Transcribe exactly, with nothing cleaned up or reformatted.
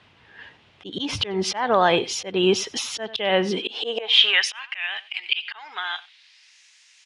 The eastern satellite cities such as Higashiosaka and Ikoma